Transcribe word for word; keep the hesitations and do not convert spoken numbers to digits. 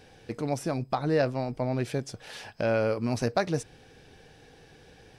J'ai commencé à en parler avant, pendant les fêtes, euh, mais on savait pas que la